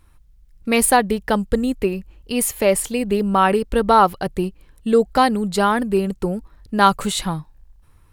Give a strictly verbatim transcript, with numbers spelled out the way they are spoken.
ਮੈਂ ਸਾਡੀ ਕੰਪਨੀ 'ਤੇ ਇਸ ਫੈਸਲੇ ਦੇ ਮਾੜੇ ਪ੍ਰਭਾਵ ਅਤੇ ਲੋਕਾਂ ਨੂੰ ਜਾਣ ਦੇਣ ਤੋਂ ਨਾਖੁਸ਼ ਹਾਂ।